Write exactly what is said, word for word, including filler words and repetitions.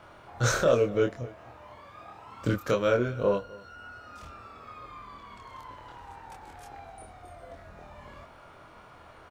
Ale beka. Tryb kamery, o.